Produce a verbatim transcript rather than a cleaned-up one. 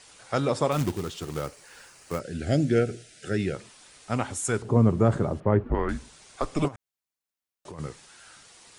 هلا صار عنده كل الشغلات، فالهنجر تغير. انا حسيت كونر داخل على الفايت هاي حتى لو كونر